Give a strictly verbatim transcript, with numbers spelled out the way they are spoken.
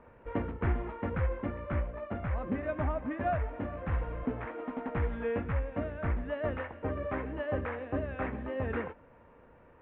महावीर महावीर ले ले ले ले ले ले